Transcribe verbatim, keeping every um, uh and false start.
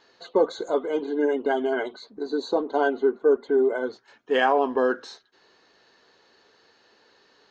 Textbooks of engineering dynamics. This is sometimes referred to as D'Alembert's